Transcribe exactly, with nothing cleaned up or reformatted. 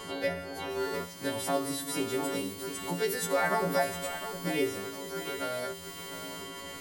Não, saldos insuficientes, eu não tenho. Completei escolar, não, vai. Beleza. Uh,